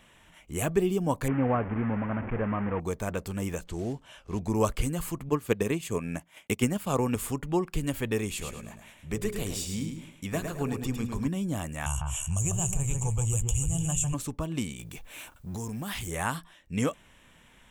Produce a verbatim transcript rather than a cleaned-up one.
Yambĩrĩirie mwaka-inĩ wa ngiri ĩmwe magana kenda ma mĩrongo ĩtandatũ na ithatũ rungu rwa Kenya Football Federation ĩkĩnyabarwo nĩ Football Kenya Federation. Mbĩtĩka ici ithakagwo nĩ timu ikũmi na inyanya magĩthakĩra gĩkombe gĩa Kenya National Super League. Gor Mahia nĩo